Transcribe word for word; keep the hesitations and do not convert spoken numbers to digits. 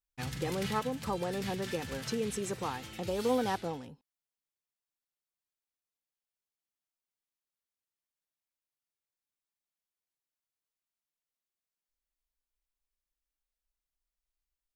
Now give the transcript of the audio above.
Gambling problem? Call one eight hundred gambler. T N Cs apply. Available in app only.